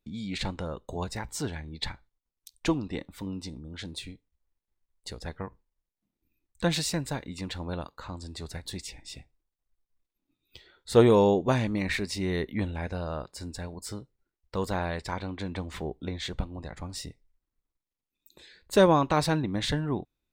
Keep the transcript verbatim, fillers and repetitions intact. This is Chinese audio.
意义上的国家自然遗产、重点风景名胜区九寨沟，但是现在已经成为了抗震救灾最前线。所有外面世界运来的赈灾物资都在扎城镇政府临时办公点装卸。再往大山里面深入，